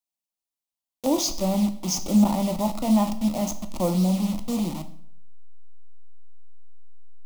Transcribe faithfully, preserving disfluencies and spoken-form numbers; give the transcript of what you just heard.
Ostern ist immer eine Woche nach dem ersten Vollmond im Frühling.